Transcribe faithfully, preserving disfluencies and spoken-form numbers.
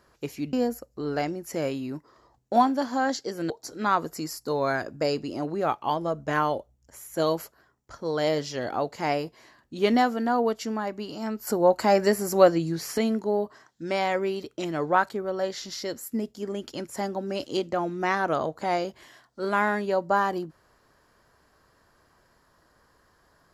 If you do, let me tell you, On the Hush is a novelty store, baby, and we are all about self-pleasure, okay? You never know what you might be into, okay? This is whether you single, married, in a rocky relationship, sneaky link entanglement, it don't matter, okay? Learn your body.